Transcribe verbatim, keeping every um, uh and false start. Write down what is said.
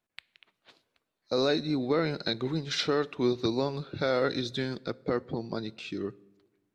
A lady wearing a green shirt with long hair is doing a purple manicure.